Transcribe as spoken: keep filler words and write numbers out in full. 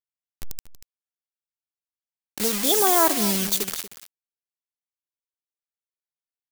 Любимый Армейчик.